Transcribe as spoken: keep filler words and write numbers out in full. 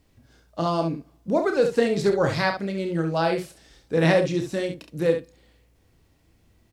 Um, what were the things that were happening in your life that had you think that